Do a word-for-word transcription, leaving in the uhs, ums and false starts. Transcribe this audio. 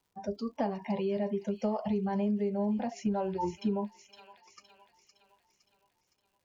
tutta la carriera di Totò rimanendo in ombra sino all'ultimo.